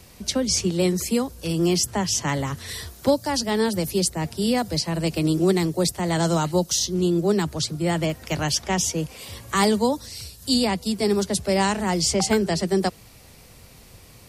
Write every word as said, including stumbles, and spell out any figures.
El silencio en esta sala. Pocas ganas de fiesta aquí, a pesar de que ninguna encuesta le ha dado a Vox ninguna posibilidad de que rascase algo. Y aquí tenemos que esperar al sesenta setenta